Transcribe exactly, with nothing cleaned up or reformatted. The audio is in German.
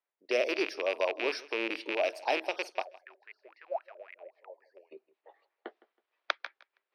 Der Editor war ursprünglich nur als einfaches Beispiel